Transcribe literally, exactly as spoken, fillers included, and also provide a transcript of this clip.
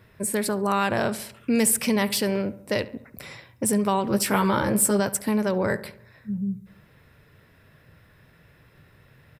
There's a lot of misconnection that is involved with trauma, and so that's kind of the work. Mm-hmm.